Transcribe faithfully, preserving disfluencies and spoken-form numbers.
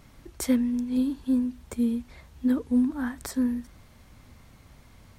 Cem nih hin ti na um ahcun.